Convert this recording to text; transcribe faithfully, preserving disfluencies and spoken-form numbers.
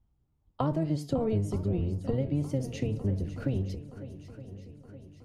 Other historians agree Polybius' treatment of Crete